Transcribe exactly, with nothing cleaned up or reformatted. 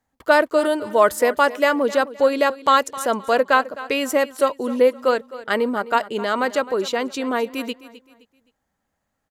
उपकार करून व्हॉट्सऍपांतल्या म्हज्या पयल्या पांच संपर्कांक पेझॅप चो उल्लेख कर आनी म्हाका इनामाच्या पयशांची म्हायती दी.